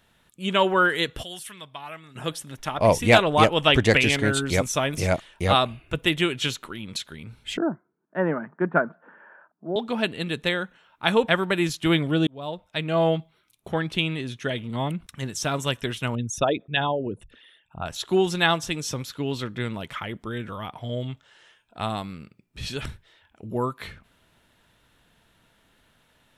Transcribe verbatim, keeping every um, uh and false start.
you know, where it pulls from the bottom and hooks to the top. You oh, see yep, that a lot yep. with like projector banners yep, and signs. Yeah, yep. um, but they do it just green screen. Sure. Anyway, good times. We'll go ahead and end it there. I hope everybody's doing really well. I know quarantine is dragging on, and it sounds like there's no insight now with uh, schools announcing. Some schools are doing like hybrid or at home um, work.